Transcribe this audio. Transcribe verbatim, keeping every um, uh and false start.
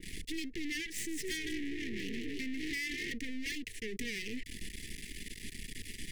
You've been out since early morning and had a delightful day.